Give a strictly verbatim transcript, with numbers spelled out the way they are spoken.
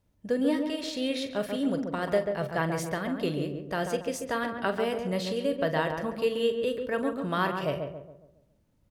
दुनिया के शीर्ष अफीम उत्पादक अफगानिस्तान के लिए ताजिकिस्तान अवैध नशीले पदार्थों के लिए एक प्रमुख मार्ग है।